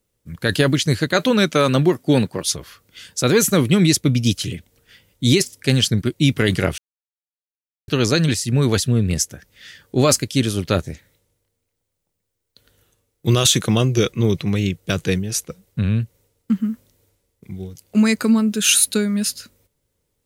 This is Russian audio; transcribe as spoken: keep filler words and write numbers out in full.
Как и обычный хакатон, это набор конкурсов. Соответственно, в нем есть победители. Есть, конечно, и проигравшие, которые заняли седьмое и восьмое место. У вас какие результаты? У нашей команды, ну вот у моей пятое место. Угу. Угу. Вот. У моей команды шестое место.